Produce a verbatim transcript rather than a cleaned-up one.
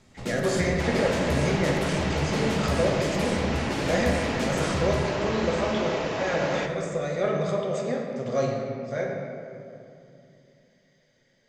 يعني بص، هي الفكره ان هي كتير خطوات كتير، فاهم؟ بس خطوات دي كل خطوه تبقى احنا بس غيرنا خطوه فيها بتتغير، فاهم؟